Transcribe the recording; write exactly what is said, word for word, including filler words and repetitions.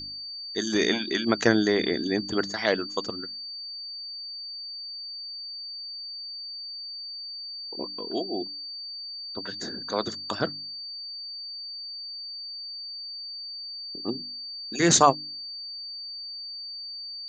إيه اللي- إيه اللي- إيه المكان اللي, اللي انت مرتاحه له الفتره اللي اوه. طب تقعد في القاهره؟ م? ليه صعب؟